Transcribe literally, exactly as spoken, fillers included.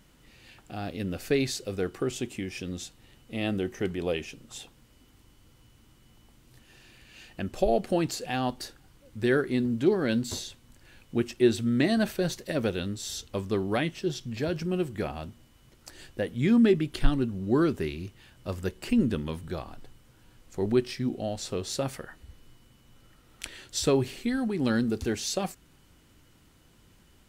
uh, in the face of their persecutions and their tribulations. And Paul points out their endurance, which is manifest evidence of the righteous judgment of God, that you may be counted worthy of the kingdom of God, for which you also suffer. So here we learn that their suffering